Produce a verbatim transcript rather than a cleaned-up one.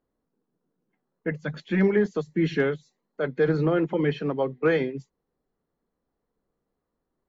It's extremely suspicious that there is no information about brains